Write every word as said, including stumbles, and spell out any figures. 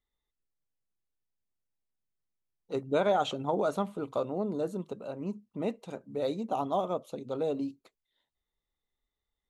إجباري عشان هو أساسا في القانون لازم تبقى مية متر بعيد عن أقرب صيدلية ليك.